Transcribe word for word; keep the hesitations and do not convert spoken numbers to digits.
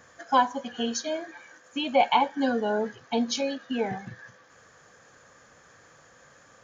Classification: see the Ethnologue entry here.